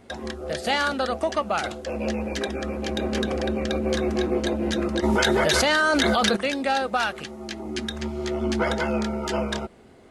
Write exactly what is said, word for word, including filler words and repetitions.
The sound of the kookaburra. The sound of the dingo barking.